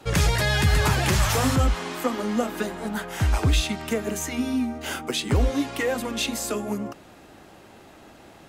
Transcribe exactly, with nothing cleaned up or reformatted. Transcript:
I get strung up from her loving, I wish she'd care to see, but she only cares when she's so in